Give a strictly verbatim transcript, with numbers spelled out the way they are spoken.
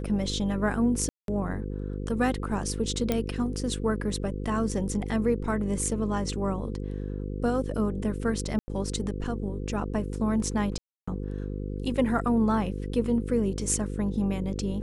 commission of our own Civil War, the Red Cross, which today counts its workers by thousands in every part of the civilized world, both owed their first impulse to the pebble dropped by Florence Nightingale, even her own life given freely to suffering humanity.